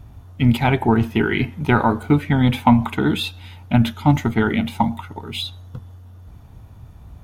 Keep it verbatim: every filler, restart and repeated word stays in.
In category theory, there are covariant functors and contravariant functors.